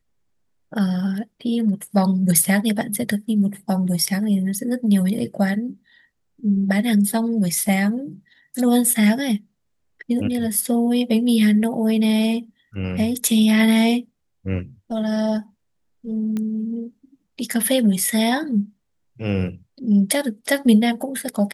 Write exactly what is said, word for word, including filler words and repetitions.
Ờ, đi một vòng buổi sáng thì bạn sẽ được đi một vòng buổi sáng thì nó sẽ rất nhiều những cái quán ừm, bán hàng rong buổi sáng, đồ ăn sáng này, ví dụ Ừ. như là xôi bánh mì Hà Nội này, Ừ. đấy chè này, Ừ. hoặc là ừm, đi cà phê buổi sáng. Ừ. Ừm, chắc chắc miền Nam cũng sẽ có